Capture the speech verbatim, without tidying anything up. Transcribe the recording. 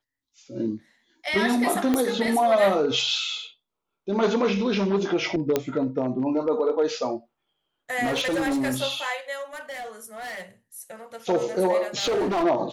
Sim. É, tem, uma, tem mais mesmo, umas. Né? Tem mais umas duas músicas com o Duff cantando, não lembro agora quais são. É, mas, mas eu acho uns... que a So Fine é uma delas, não é? Eu não tô falando so, eu, so, Não, não.